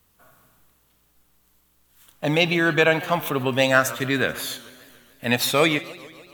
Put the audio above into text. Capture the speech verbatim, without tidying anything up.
And maybe you're a bit uncomfortable being asked to do this. And if so, you